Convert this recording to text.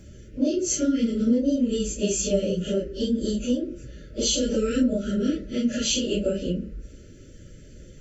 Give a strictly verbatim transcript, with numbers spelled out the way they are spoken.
Names from the nominee list this year include Ying Yi Ting, Ishadora Mohamad, and Kashif Ibrahim.